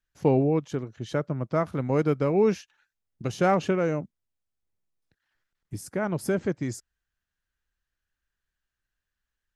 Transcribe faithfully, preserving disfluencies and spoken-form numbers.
forward של רכישת המטח למועד הדרוש בשער של היום. עסקה נוספת היא